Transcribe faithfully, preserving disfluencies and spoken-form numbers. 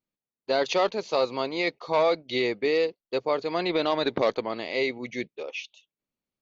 در چارت سازمانی کا گه به دپارتمانی به نام دپارتمان A وجود داشت.